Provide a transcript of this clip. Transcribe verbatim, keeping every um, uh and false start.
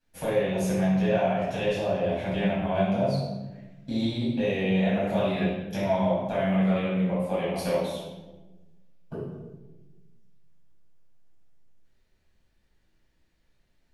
Fue la cementera estrella de Argentina en los noventas. Y eh, en Mercado Libre. Tengo también Mercado Libre en mi portfolio, no sé vos.